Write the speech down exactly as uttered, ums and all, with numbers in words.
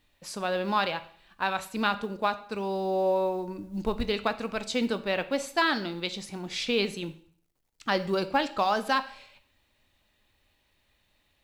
adesso vado a memoria, aveva stimato un quattro, un po' più del quattro per cento per quest'anno, invece siamo scesi al due qualcosa.